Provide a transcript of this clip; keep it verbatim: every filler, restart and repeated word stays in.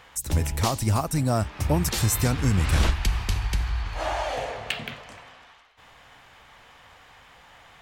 mit Kathi Hartinger und Christian Oemeke.